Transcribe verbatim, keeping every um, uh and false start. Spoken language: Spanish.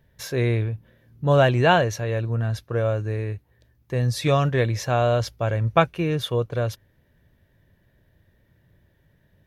eh, modalidades. Hay algunas pruebas de tensión realizadas para empaques, otras